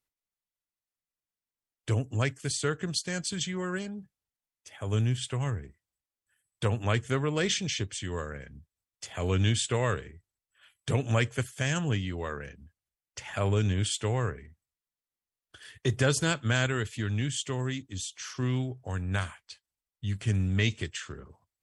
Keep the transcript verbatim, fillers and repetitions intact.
Don't like the circumstances you are in? Tell a new story. Don't like the relationships you are in? Tell a new story. Don't like the family you are in? Tell a new story. It does not matter if your new story is true or not. You can make it true.